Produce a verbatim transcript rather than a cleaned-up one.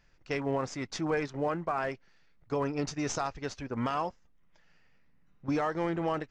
Okay, we want to see it two ways. One, by going into the esophagus through the mouth. We are going to want to